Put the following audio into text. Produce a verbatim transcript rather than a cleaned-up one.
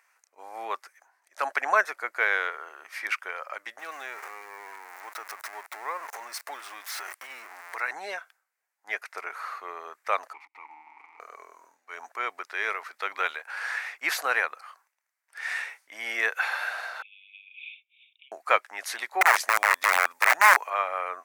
Вот. И там, понимаете, какая фишка? Объединенный э, вот этот вот уран, он используется и в броне некоторых э, танков, там, э, БМП, БТРов и так далее, и в снарядах. И, ну, как, не целиком из него делают броню, а